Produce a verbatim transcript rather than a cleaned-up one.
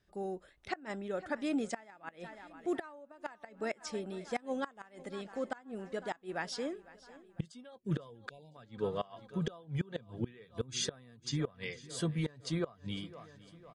ကိုထပ်မံပြီးတော့ထွက်ပြေးနေကြရပါတယ်ပူတာအိုဘက်ကတိုက်ပွဲအခြေအနေရန်ကုန်ကလာတဲ့သတင်းကိုသားညုံပြောပြပေးပါရှင်မြကြီးနားပူတာအိုကားလမ်းမကြီးပေါ်ကပူတာအိုမြို့နဲ့မဝေးတဲ့လုံရှာယန်ကြီးရွာနဲ့စွန်ပီယန်ကြီးရွာနီး